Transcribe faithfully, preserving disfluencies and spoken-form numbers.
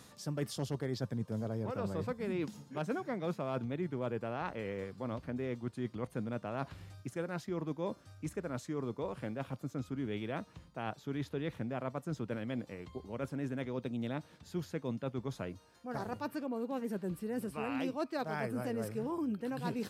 zenbait sosokeri izaten dituen gara jartan. Bueno, sosokeri, bazeneukan gauza bat, meritu bat eta da, e, bueno, jende gutxik lortzen duna eta da, izketan hasi orduko, izketan hasi orduko, jendea jartzen zen zuri begira, eta zuri historiek jendea harrapatzen zuten, hemen, e, goratzen naiz denak egoten ginela, zuk ze kontatuko zai. Bueno, harrapatzeko moduko izaten ziren, ez zuen bigoteak kontatzen zen izkigun, denok adi